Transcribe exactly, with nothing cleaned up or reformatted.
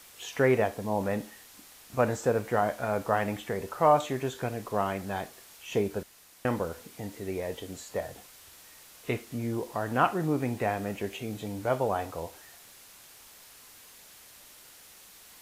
straight at the moment, but instead of dry, uh, grinding straight across, you're just going to grind that shape of the amber into the edge instead. If you are not removing damage or changing bevel angle,